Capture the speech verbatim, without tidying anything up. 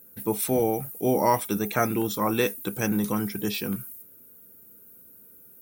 before or after the candles are lit depending on tradition.